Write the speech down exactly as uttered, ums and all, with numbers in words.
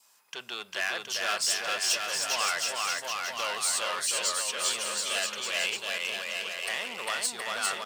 To do that, just mark those sources in that way, and once you want